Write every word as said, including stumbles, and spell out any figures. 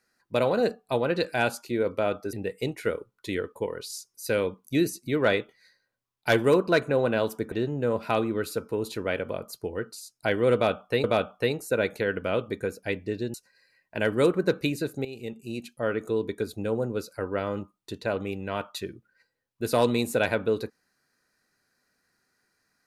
But I want to I wanted to ask you about this in the intro to your course. So you you write, I wrote like no one else because I didn't know how you were supposed to write about sports. I wrote about things about things that I cared about because I didn't. And I wrote with a piece of me in each article because no one was around to tell me not to. This all means that I have built a